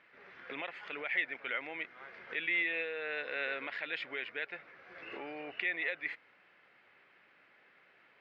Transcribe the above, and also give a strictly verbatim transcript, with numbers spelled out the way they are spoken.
المرفق الوحيد يمكن العمومي اللي ما خلاش بواجباته وكان يؤدي